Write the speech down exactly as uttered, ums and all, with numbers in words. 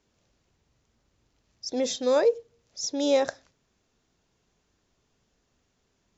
смешной смех